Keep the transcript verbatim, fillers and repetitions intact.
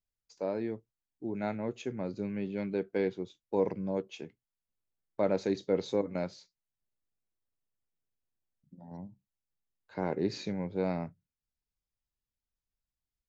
estadio, una noche, más de un millón de pesos por noche para seis personas. No, carísimo, o sea,